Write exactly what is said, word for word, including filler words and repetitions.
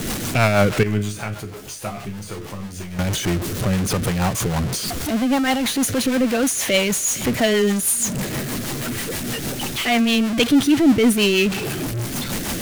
Uh, they would just have to stop being so clumsy and actually playing something out for once. I think I might actually switch over to Ghostface because, I mean, they can keep him busy